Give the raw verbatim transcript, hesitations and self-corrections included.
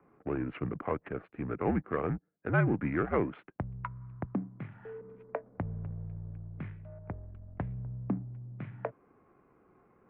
Blaze from the podcast team at Omicron, and I will be your host.